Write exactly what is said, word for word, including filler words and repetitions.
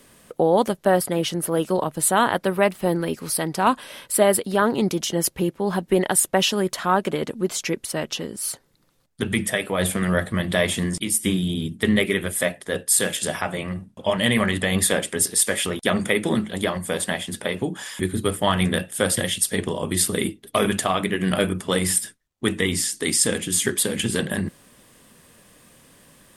Or, the First Nations legal officer at the Redfern Legal Centre, says young Indigenous people have been especially targeted with strip searches. The big takeaways from the recommendations is the, the negative effect that searches are having on anyone who's being searched, but especially young people and young First Nations people, because we're finding that First Nations people are obviously over-targeted and over-policed with these, these searches, strip searches and, and